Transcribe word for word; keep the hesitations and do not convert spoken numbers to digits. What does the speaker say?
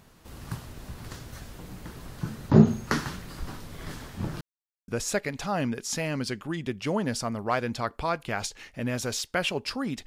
The second time that Sam has agreed to join us on the Ride and Talk podcast, and as a special treat,